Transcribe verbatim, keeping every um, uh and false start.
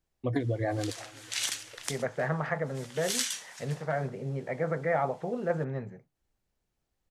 ما تقدر يعني نبقى. اوكي، بس اهم حاجه بالنسبه لي ان انت تعرف ان الاجازه الجايه على طول لازم ننزل.